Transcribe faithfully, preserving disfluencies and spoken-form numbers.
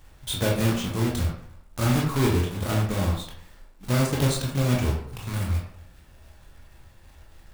to their ancient altar, unrecorded and unbrassed, lies the dust of Nigel and Mary.